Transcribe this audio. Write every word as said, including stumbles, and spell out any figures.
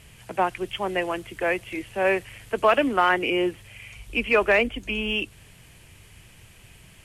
about which one they want to go to. So the bottom line is, if you're going to be